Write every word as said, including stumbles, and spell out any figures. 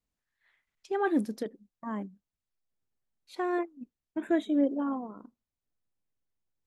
ที่มาถึงจุดๆนี้ได้ใช่มันคือชีวิตเราอ่ะ